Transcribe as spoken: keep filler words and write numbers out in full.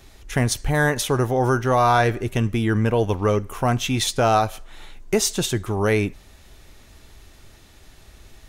transparent sort of overdrive. It can be your middle of the road crunchy stuff. It's just a great